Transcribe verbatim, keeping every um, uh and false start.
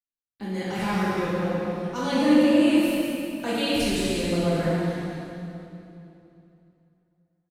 And then I can't remember what I'm like, I gave, I gave two to you, whatever.